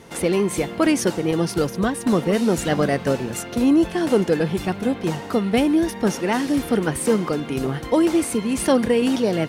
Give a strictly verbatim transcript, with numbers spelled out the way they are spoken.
excelencia. Por eso tenemos los más modernos laboratorios, clínica odontológica propia, convenios, posgrado y formación continua. Hoy decidí sonreírle a la